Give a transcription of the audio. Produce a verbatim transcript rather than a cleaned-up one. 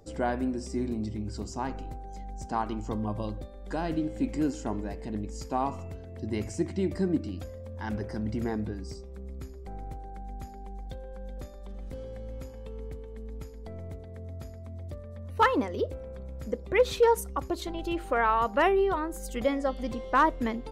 Striving the Civil Engineering Society, starting from our guiding figures from the academic staff to the executive committee and the committee members. Finally, the precious opportunity for our very own students of the department